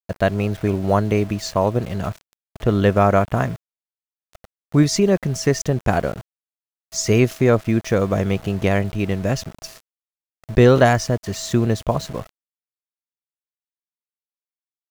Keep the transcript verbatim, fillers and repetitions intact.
That means we'll one day be solvent enough to live out our time. We've seen a consistent pattern. Save for your future by making guaranteed investments. Build assets as soon as possible.